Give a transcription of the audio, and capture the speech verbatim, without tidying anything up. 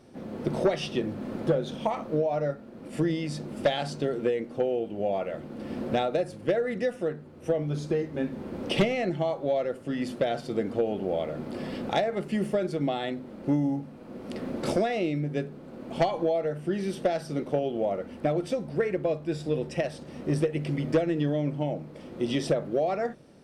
The question, does hot water freeze faster than cold water? Now that's very different from the statement, can hot water freeze faster than cold water? I have a few friends of mine who claim that hot water freezes faster than cold water. Now what's so great about this little test is that it can be done in your own home. You just have water,